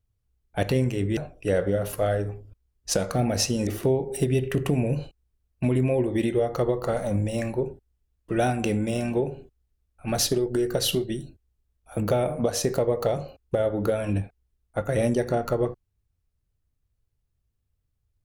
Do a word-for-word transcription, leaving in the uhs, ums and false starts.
ate ng'ebirala bya byafaayo. Ssaako amasinzi bifo eby'ettutumu mulimu olubiri lwa Kabaka e Mmengo, Bulange e Mmengo, amasiro g'e Kasubi aga Bassekabaka ba Buganda, akayanja ka Kabaka